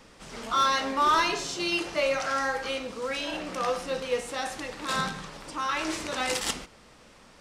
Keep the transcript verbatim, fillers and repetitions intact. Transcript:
On my sheet, they are in green. Those are the assessment times that I